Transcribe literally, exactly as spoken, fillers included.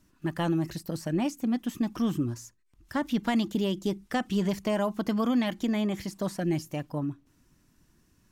να κάνουμε Χριστός Ανέστη με τους νεκρούς μας. Κάποιοι πάνε Κυριακή, κάποιοι Δευτέρα, όποτε μπορούν, αρκεί να είναι Χριστός Ανέστη ακόμα.